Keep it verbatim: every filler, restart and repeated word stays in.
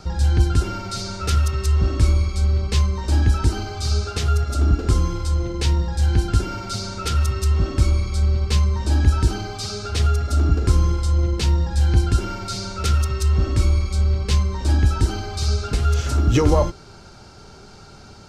Yo up.